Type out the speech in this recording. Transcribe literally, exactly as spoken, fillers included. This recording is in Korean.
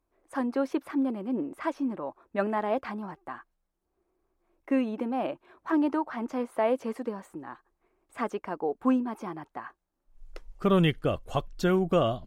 선조 십삼 년에는 사신으로 명나라에 다녀왔다. 그 이듬해 황해도 관찰사에 제수되었으나 사직하고 부임하지 않았다. 그러니까 곽재우가